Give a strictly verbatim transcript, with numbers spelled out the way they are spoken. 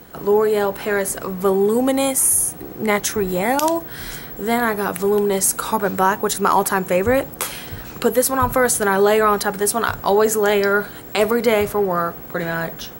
L'Oreal Paris Voluminous Naturel. Then I got Voluminous Carbon Black, which is my all-time favorite. Put this one on first, then I layer on top of this one. I always layer every day for work, pretty much.